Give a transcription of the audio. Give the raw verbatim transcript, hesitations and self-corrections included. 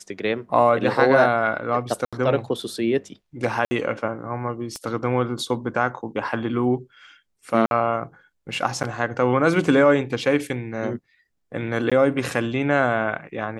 انستجرام، اه دي اللي حاجة هو اللي هو انت بتخترق بيستخدموا. خصوصيتي. دي حقيقة فعلا، هما بيستخدموا الصوت بتاعك وبيحللوه، م- فمش أحسن حاجة. طب بمناسبة ال إيه آي، أنت شايف إن م. إن ال إيه آي بيخلينا يعني